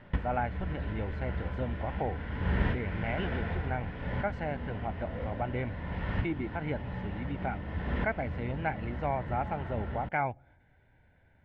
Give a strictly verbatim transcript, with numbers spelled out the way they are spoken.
Gia Lai xuất hiện nhiều xe chở rơm quá khổ. Để né lực lượng chức năng, các xe thường hoạt động vào ban đêm. Khi bị phát hiện xử lý vi phạm, các tài xế nại lý do giá xăng dầu quá cao